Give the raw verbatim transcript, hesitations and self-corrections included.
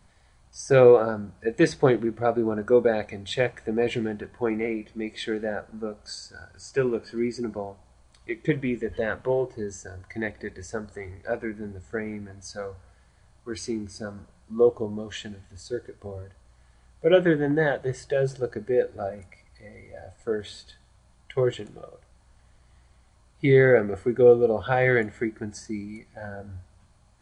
So um, at this point we probably want to go back and check the measurement at point eight, make sure that looks uh, still looks reasonable. It could be that that bolt is um, connected to something other than the frame, and so we're seeing some local motion of the circuit board. But other than that, this does look a bit like a uh, first torsion mode. Here, um, if we go a little higher in frequency, um,